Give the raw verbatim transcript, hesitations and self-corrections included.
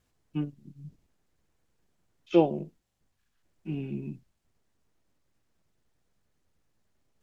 嗯，重，嗯